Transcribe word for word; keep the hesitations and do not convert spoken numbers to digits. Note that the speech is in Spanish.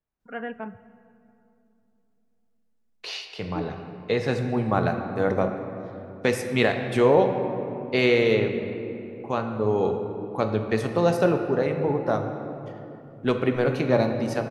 Comprar el pan. Qué mala. Esa es muy mala, de verdad. Pues mira, yo eh, cuando, cuando empezó toda esta locura ahí en Bogotá, lo primero que garantiza